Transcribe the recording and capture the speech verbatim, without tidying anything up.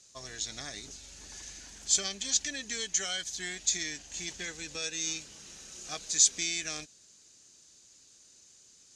dollars a night. So I'm just going to do a drive-through to keep everybody up to speed on